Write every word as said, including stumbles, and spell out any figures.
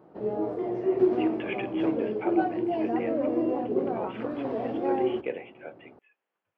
Die Unterstützung des Parlaments für deren Vernunft und Ausnutzung ist völlig gerechtfertigt.